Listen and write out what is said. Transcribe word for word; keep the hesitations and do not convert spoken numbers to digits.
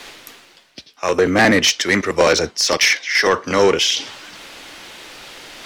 How they managed to improvise at such short notice.